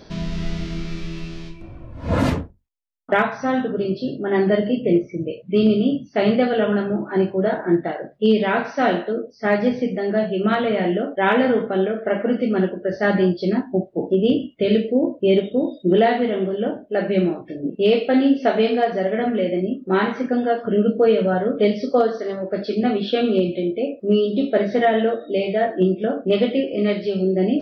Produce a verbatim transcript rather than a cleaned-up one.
Rock salt గురించి మనందరికీ తెలిసిందే. దీనిని సైంధవ లవణము అని కూడా అంటారు. ఈ రాక్ సాల్ట్ సహజ సిద్ధంగా హిమాలయాల్లో రాళ్ల రూపంలో ప్రకృతి మనకు ప్రసాదించిన ఉప్పు. ఇది తెలుపు, ఎరుపు, గులాబీ రంగుల్లో లభ్యమవుతుంది. ఏ పని సవ్యంగా జరగడం లేదని మానసికంగా కృంగిపోయేవారు తెలుసుకోవాల్సిన ఒక చిన్న విషయం ఏంటంటే, మీ ఇంటి పరిసరాల్లో లేదా ఇంట్లో నెగటివ్ ఎనర్జీ ఉందని